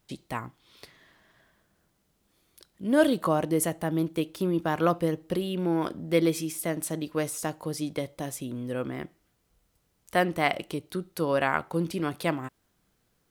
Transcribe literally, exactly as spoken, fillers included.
città. Non ricordo esattamente chi mi parlò per primo dell'esistenza di questa cosiddetta sindrome, tant'è che tuttora continuo a chiamarla